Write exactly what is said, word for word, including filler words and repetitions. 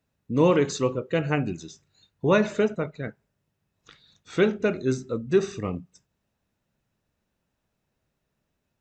nor XLOOKUP can handle this. While filter can. Filter is a different